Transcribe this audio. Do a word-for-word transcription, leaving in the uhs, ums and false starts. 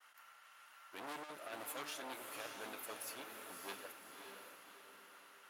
Wenn jemand eine vollständige Kehrtwende vollzieht, wird er